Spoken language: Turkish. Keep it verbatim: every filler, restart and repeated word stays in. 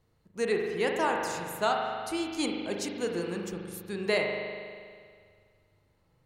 Fiyat artışı ise TÜİK'in açıkladığının çok üstünde.